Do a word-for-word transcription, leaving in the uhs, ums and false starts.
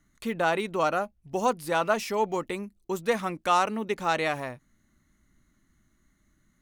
ਖਿਡਾਰੀ ਦੁਆਰਾ ਬਹੁਤ ਜ਼ਿਆਦਾ ਸ਼ੋਅਬੋਟਿੰਗ ਉਸ ਦੇ ਹੰਕਾਰ ਨੂੰ ਦਿਖਾ ਰਿਹਾ ਹੈ।